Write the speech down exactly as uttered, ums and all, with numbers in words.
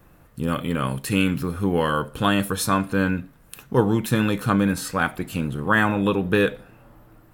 You know, you know, teams who are playing for something will routinely come in and slap the Kings around a little bit.